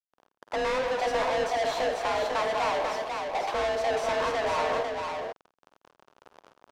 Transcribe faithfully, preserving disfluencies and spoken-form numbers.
A man who does not enter a ship side by the gate, that toils in some other way.